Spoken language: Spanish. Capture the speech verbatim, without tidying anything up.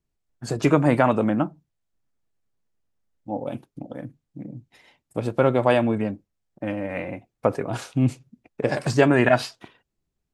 Ese chico es mexicano también, ¿no? Muy bueno, muy bien. Muy bien. Pues espero que os vaya muy bien, eh, Fátima. Ya me dirás.